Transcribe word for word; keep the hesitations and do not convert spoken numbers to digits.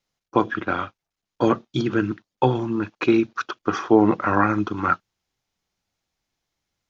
popular, or even own a cape to perform a random act.